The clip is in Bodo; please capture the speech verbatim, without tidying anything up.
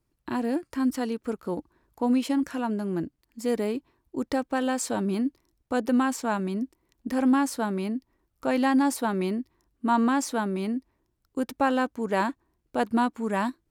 आरो थानसालिफोरखौ कमिसन खालामदोंमोन, जेरै उथापालास्वामिन, पद्मास्वामिन, धर्मास्वामिन, कलयानास्वामिन, मामास्वामिन, उथपालापुरा, पद्मापुरा।